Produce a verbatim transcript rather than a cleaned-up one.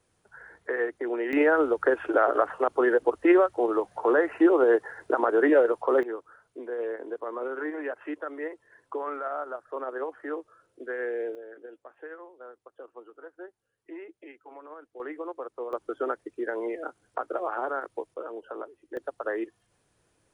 eh, que unirían lo que es la, la zona polideportiva con los colegios, de la mayoría de los colegios de, de Palma del Río, y así también con la, la zona de ocio de, de, del paseo, del paseo Alfonso trece, y, y como no, el polígono para todas las personas que quieran ir a, a trabajar, a, pues puedan usar la bicicleta para ir